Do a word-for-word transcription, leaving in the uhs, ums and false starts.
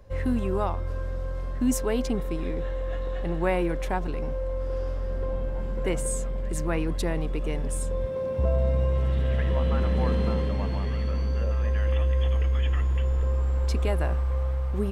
who you are, who's waiting for you, and where you're traveling. This is where your journey begins. Together, we